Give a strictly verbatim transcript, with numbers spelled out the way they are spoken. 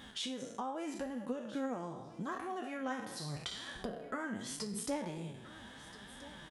She has always been a good girl, not one of your light sort, but earnest and steady.